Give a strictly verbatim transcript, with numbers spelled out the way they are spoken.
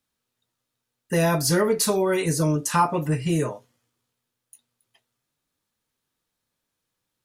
The observatory is on top of the hill.